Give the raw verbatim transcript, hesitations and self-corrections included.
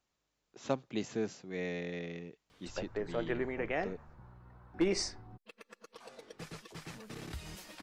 some places where it's like they want to meet again. Peace.